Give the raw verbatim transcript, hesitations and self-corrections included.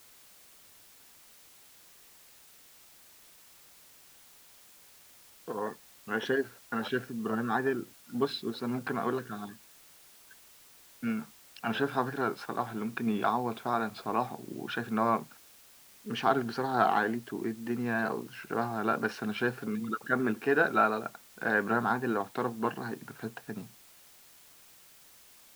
اه، انا شايف انا شايف ابراهيم عادل. بص بص انا ممكن اقول لك على. مم. انا شايف على فكره صلاح اللي ممكن يعوض فعلا صلاح، وشايف ان هو مش عارف بصراحه عائلته ايه الدنيا او شبهها، لا بس انا شايف ان هو لو كمل كده، لا لا لا، آه، ابراهيم عادل لو احترف بره هيبقى في حته تانيه.